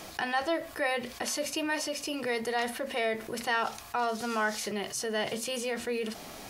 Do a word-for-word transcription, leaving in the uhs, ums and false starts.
another grid, a sixteen by sixteen grid that I've prepared without all of the marks in it so that it's easier for you to